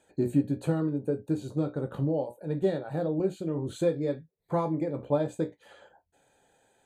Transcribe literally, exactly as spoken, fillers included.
if you determine that this is not going to come off. And again, I had a listener who said he had a problem getting a plastic